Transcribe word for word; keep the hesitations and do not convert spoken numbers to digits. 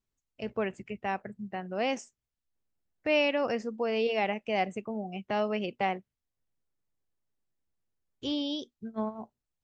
eh, por eso es que estaba presentando eso. Pero eso puede llegar a quedarse como un estado vegetal y no.